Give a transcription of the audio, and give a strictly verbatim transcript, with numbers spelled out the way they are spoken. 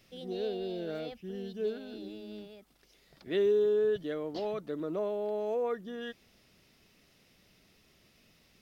не підет. Видел воды многие.